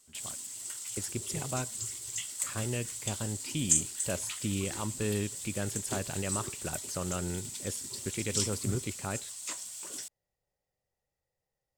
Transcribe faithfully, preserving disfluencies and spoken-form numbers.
manchmal. Es gibt ja aber keine Garantie, dass die Ampel die ganze Zeit an der Macht bleibt, sondern es besteht ja durchaus die Möglichkeit,